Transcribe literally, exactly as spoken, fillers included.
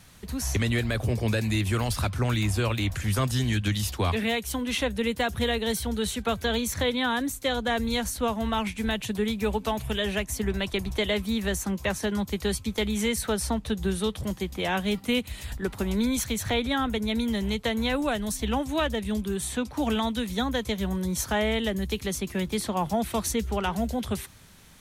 Tous. Emmanuel Macron condamne des violences rappelant les heures les plus indignes de l'histoire. Réaction du chef de l'État après l'agression de supporters israéliens à Amsterdam hier soir en marge du match de Ligue Europa entre l'Ajax et le Maccabi Tel Aviv. Cinq personnes ont été hospitalisées, soixante-deux autres ont été arrêtées. Le premier ministre israélien Benjamin Netanyahou a annoncé l'envoi d'avions de secours. L'un d'eux vient d'atterrir en Israël. À noter que la sécurité sera renforcée pour la rencontre